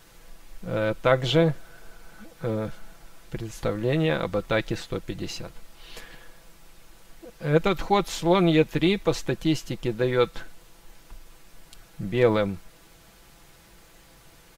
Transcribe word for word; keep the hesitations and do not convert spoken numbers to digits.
также представление об атаке сто пятьдесят. Этот ход слон е три по статистике дает белым